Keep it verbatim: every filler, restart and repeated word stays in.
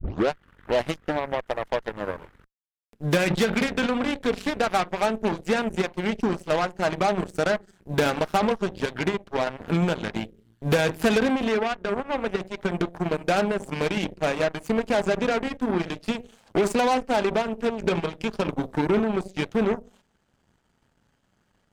واحد ته ما تلفات نه لرو. د جګړې د لومړۍ کرښې دغه افغان پوځیان زیاتوي چې وسلوال طالبان ورسره د مخامخ جګړې توان نه لري. د څلورمې لواء دوم عملیاتي کنډک قومندان زمري په یاده سیمه کې ازادي راډیو ته وویل چې وسلوال طالبان تل د ملکي خلکو کورونو، مسجدونو